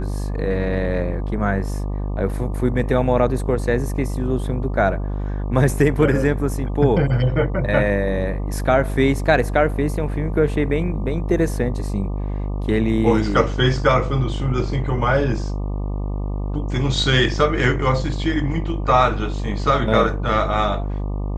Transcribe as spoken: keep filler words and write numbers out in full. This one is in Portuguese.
É, que mais? Aí eu fui, fui meter uma moral do Scorsese e esqueci os outros filmes do cara. Mas tem, por exemplo, assim, pô, é, Scarface. Cara, Scarface é um filme que eu achei bem, bem interessante, assim. Que ele. Pô, Scarface, cara, foi um dos filmes assim que eu mais. Puta, eu não sei, sabe? Eu, eu assisti ele muito tarde, assim, sabe, cara? É. A, a...